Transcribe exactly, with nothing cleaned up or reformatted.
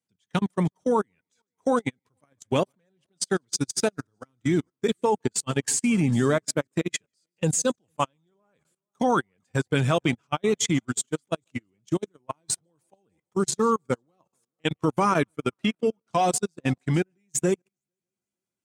come from Corient. Corient provides wealth management services centered around you. They focus on exceeding your expectations and simplifying your life. Corient has been helping high achievers just like you enjoy their lives more fully, preserve their wealth, and provide for the people, causes, and communities they